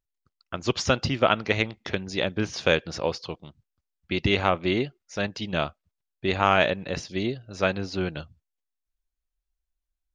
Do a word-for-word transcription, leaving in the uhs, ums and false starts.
An Substantive angehängt können sie ein Besitzverhältnis ausdrücken: B D H W sein Diener, B H N S W seine Söhne.